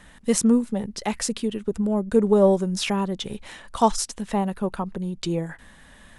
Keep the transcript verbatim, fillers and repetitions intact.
This movement, executed with more goodwill than strategy, cost the Fanaco Company dear.